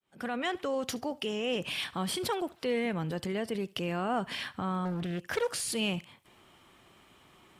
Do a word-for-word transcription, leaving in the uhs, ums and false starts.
그러면 또 두 곡의 어, 신청곡들 먼저 들려드릴게요. 어, 우리 크룩스의